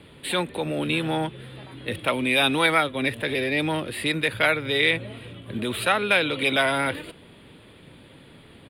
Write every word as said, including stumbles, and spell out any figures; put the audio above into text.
Cómo unimos esta unidad nueva con esta que tenemos sin dejar de, de usarla en lo que la